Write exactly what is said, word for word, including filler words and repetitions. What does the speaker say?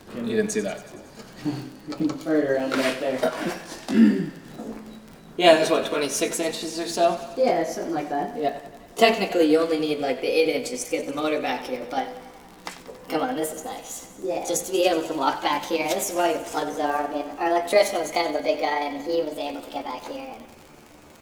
You didn't see that. You can prefer it around back there. Yeah, there's what, twenty-six inches or so? Yeah, something like that. Yeah. Technically, you only need like the eight inches to get the motor back here, but come on, this is nice. Yeah. Just to be able to walk back here. This is where your plugs are. I mean, our electrician was kind of a big guy, and he was able to get back here. And